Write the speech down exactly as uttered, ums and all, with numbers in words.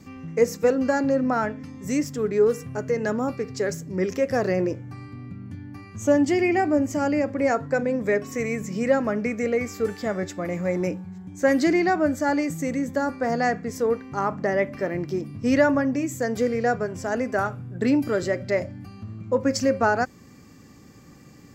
ਇਸ ਫਿਲਮ ਦਾ ਨਿਰਮਾਣ ਜੀ ਸਟੂਡੀਓਜ਼ ਅਤੇ ਨਮਾ ਪਿਕਚਰਸ ਮਿਲ ਕੇ ਕਰ ਰਹੇ ਨੇ। संजय लीला बंसाली अपनी upcoming web series Heera Mandi दे लई सुर्खियां विच बने हुए ने। संजय लीला बंसाली इस सीरीज दा पहला एपीसोड आप डायरेक्ट करनगे। हीरा मंडी संजय लीला बंसाली दा ड्रीम प्रोजेक्ट है। वो पिछले बारह